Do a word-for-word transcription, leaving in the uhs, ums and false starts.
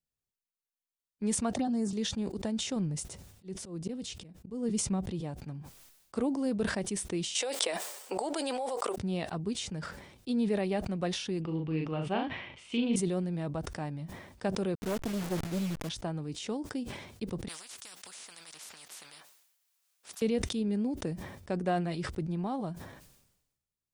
Несмотря на излишнюю утонченность, лицо у девочки было весьма приятным. Круглые бархатистые щеки, губы немного крупнее обычных и невероятно большие голубые глаза с сине-зелеными ободками, которые прятались за длинной каштановой челкой и по привычке опущенными ресницами. В те редкие минуты, когда она их поднимала,